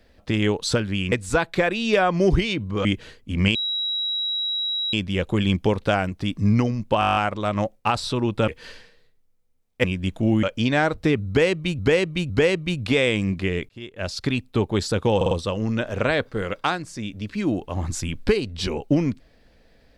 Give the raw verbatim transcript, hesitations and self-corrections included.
Matteo Salvini e Zaccaria Muhib. I media, quelli importanti, non parlano assolutamente di cui in arte Baby Baby Baby Gang, che ha scritto questa cosa, un rapper, anzi di più, anzi peggio, un